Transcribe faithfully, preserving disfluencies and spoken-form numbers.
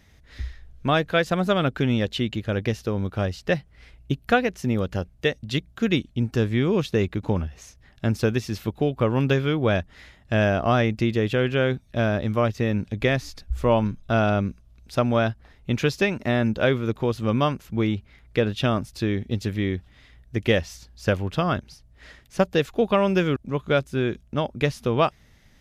毎回さまざまな国や地域からゲストをお迎えして、いっかげつにわたってじっくりインタビューをしていくコーナーです。And so this is Fukuoka Rendezvous, where uh, I, D J Jojo, uh, invite in a guest from um, somewhere interesting, and over the course of a month we get a chance to interview the guest several times. さて、福岡ロンデブーろくがつのゲストは